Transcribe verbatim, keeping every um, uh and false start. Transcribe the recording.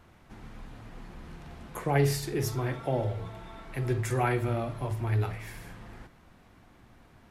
Christ is my all and the driver of my life.